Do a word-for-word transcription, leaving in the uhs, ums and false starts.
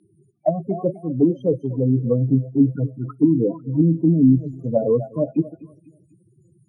Архитектор больше создает важность инфраструктуры, гуманитарного роста и